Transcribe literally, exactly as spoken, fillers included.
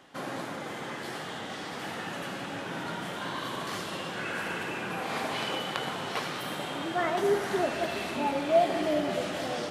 Why is it?